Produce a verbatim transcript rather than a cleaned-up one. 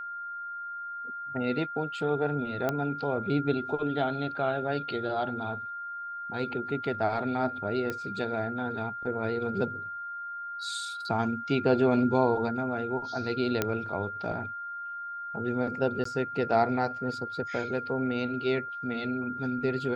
मेरी पूछो अगर मेरा मन तो अभी बिल्कुल जानने का है भाई, केदारनाथ। भाई क्योंकि केदारनाथ भाई ऐसी जगह है ना जहाँ पे भाई मतलब शांति का जो अनुभव होगा ना भाई वो अलग ही लेवल का होता है। अभी मतलब जैसे केदारनाथ में सबसे पहले तो मेन गेट, मेन मंदिर जो